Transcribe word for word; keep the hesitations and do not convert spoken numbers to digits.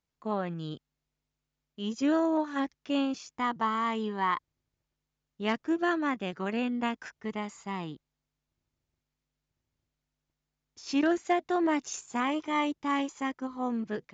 行に異常を発見した場合は、役場までご連絡ください。城里町災害対策本部